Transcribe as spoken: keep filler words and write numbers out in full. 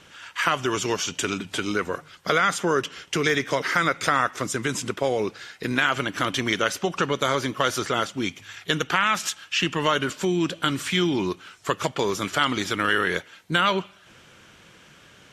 have the resources to, to deliver. My last word to a lady called Hannah Clark from St Vincent de Paul in Navan in County Meath. I spoke to her about the housing crisis last week. In the past, she provided food and fuel for couples and families in her area. Now,